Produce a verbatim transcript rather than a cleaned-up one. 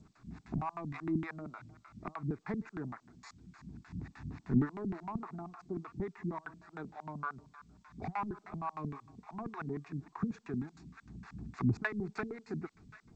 of the, uh, of the patriarchs. And remember, one of the patriarchs that are part of our lineage is Christians. So the same says that the